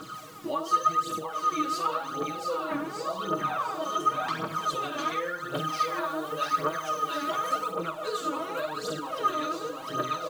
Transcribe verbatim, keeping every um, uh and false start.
Once it hits towards the inside, the inside is something back, something back. So that air, that travel, that travel, that travel. Now this one, that is in the